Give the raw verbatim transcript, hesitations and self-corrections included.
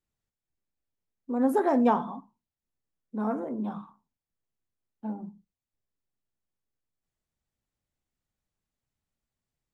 mà nó rất là nhỏ, nó rất là nhỏ. Ừ.